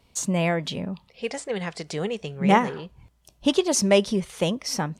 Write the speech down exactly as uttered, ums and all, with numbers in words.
snared you. He doesn't even have to do anything, really. No. He can just make you think something.